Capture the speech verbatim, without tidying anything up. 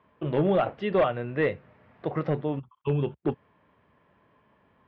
너무 낮지도 않은데 또 그렇다고 또 너무 높, 높